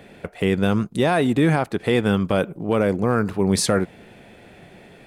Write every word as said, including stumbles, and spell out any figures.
pay them. Yeah, you do have to pay them. But what I learned when we started